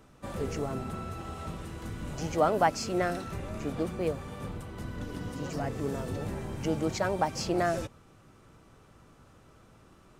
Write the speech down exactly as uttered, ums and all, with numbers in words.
Ejua mu. Jiju angba china jodo peo. Jiju adona mo. Jodo changba china.